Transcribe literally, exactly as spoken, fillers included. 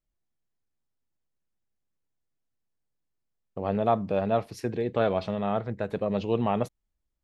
طب هنلعب هنلعب في الصدر ايه طيب؟ عشان انا عارف انت هتبقى مشغول مع ناس.